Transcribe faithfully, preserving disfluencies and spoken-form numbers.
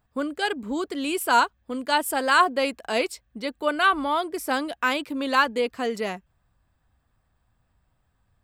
हुनकर भूत लिसा हुनका सलाह दैत अछि जे कोना मॉन्क सङ्ग आँखि मिला देखल जाय।